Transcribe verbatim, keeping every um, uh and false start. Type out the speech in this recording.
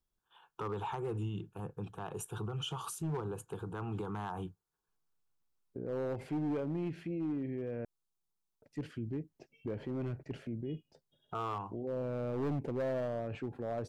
طب الحاجة دي آه، انت استخدام شخصي ولا استخدام جماعي؟ هو في بيبقى مي في كتير في البيت، بيبقى في منها كتير في البيت. اه. و... وانت بقى شوف لو عايز